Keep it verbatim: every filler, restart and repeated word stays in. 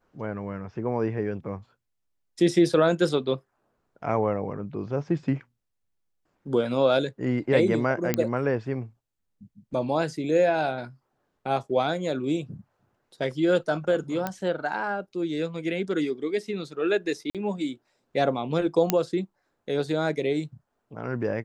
Bueno, bueno, así como dije yo entonces. Sí, sí, solamente esos dos. Ah, bueno, bueno, entonces así sí. Bueno, dale. ¿Y, y a Ey, quién yo más, a quién pregunta- más le decimos? vamos a decirle a, a Juan y a Luis. O sea, que ellos están perdidos hace rato y ellos no quieren ir, pero yo creo que si nosotros les decimos y, y armamos el combo así, ellos se van a querer ir. Bueno, el viaje